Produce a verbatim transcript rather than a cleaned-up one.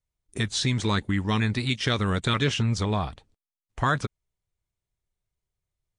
It seems like we run into each other at auditions a lot. Part